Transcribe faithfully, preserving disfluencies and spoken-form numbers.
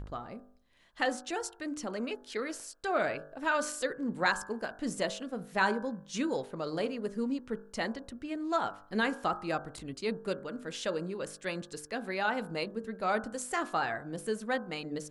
Ply, has just been telling me a curious story of how a certain rascal got possession of a valuable jewel from a lady with whom he pretended to be in love, and I thought the opportunity a good one for showing you a strange discovery I have made with regard to the sapphire Missus Redmayne, Mister